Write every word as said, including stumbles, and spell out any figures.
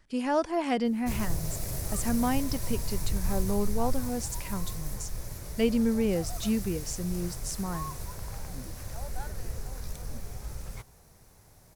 She held her head in her hands, as her mind depicted to her Lord Walderhurst's countenance Lady Maria's dubious, amused smile.